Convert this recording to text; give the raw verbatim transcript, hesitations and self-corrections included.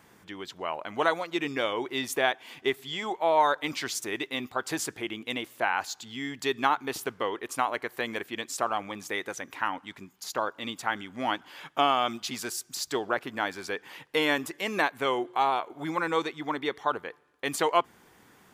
do as well. And what I want you to know is that if you are interested in participating in a fast, you did not miss the boat. It's not like a thing that if you didn't start on Wednesday, it doesn't count. You can start anytime you want. Um, Jesus still recognizes it. And in that, though, uh, we want to know that you want to be a part of it. And so up